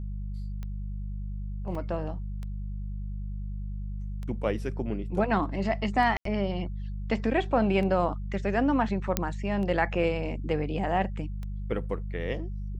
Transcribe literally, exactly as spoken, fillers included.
Como todo. ¿Tu país es comunista? Bueno, esa, esta, eh, te estoy respondiendo, te estoy dando más información de la que debería darte. ¿Pero por qué?